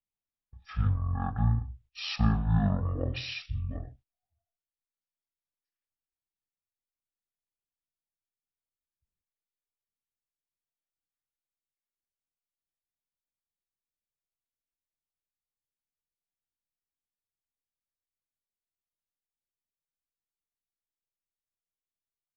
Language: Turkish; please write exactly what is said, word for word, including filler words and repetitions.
Filmleri seviyorum aslında.